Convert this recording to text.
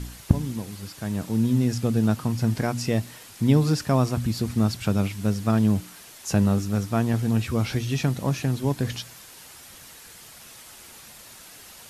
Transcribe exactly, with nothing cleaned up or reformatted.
pomimo uzyskania unijnej zgody na koncentrację, nie uzyskała zapisów na sprzedaż w wezwaniu. Cena z wezwania wynosiła sześćdziesiąt osiem złotych